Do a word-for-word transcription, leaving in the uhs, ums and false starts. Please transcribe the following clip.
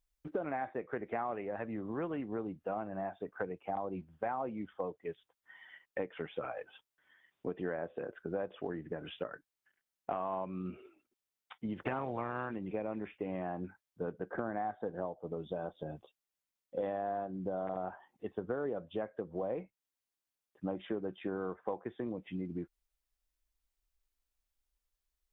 you've done an asset criticality. Have you really, really done an asset criticality value-focused exercise with your assets? Because that's where you've got to start. Um, you've got to learn and you got to understand the, the current asset health of those assets. And uh, it's a very objective way to make sure that you're focusing what you need to be